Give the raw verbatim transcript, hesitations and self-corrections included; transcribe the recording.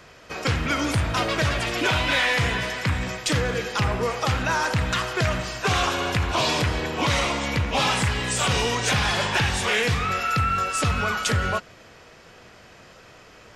The blues I felt, no man cared if I were alive. I felt the whole world was so tired. That's when someone came up.